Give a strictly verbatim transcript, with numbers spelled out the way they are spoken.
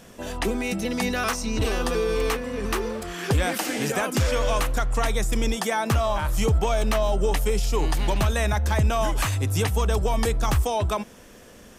We meeting me now, see them. Yeah, is that the show of Kakra? Yes, me ya no. Your boy no, wo fish show. But my lane I kind of. It's here for the one make a fog.